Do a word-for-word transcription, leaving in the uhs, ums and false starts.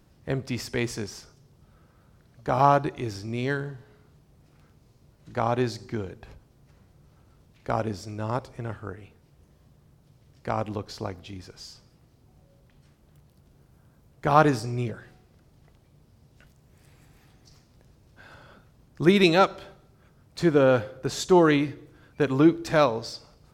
empty spaces. God is near. God is good. God is not in a hurry. God looks like Jesus. God is near. Leading up to the, the story that Luke tells